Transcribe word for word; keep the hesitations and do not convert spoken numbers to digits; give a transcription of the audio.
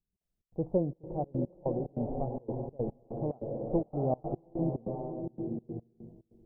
The Saint Academy College in Pasco State collapsed shortly after students